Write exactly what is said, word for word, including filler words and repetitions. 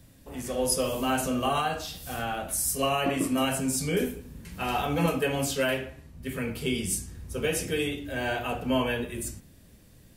It's also nice and large. Uh, slide is nice and smooth. Uh, I'm gonna demonstrate different keys. So basically, uh, at the moment, it's